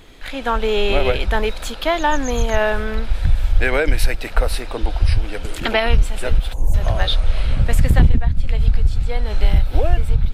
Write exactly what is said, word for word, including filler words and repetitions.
Pris dans les, ouais, ouais. dans les petits cas là, mais... Euh... Et ouais, mais ça a été cassé comme beaucoup de choses. Il y a, il y a, ah bah oui, ça c'est dommage. Parce que ça fait partie de la vie quotidienne des, ouais. des épluchures.